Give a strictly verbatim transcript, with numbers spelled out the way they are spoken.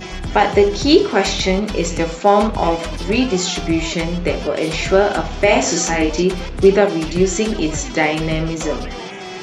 But the key question is the form of redistribution that will ensure a fair society without reducing its dynamism.